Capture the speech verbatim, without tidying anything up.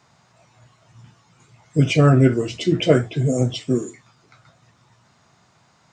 The tourniquet was too tight to unscrew.